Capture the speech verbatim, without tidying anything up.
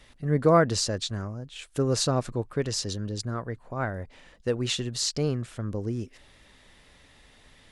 In regard to such knowledge, philosophical criticism does not require that we should abstain from belief.